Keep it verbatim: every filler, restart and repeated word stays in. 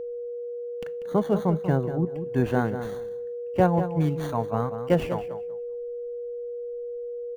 cent soixante-quinze route de Ginx, quarante mille cent vingt Cachan.